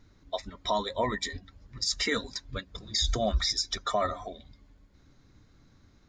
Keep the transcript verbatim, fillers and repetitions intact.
of Nepali origin, was killed when police stormed his Jakarta home.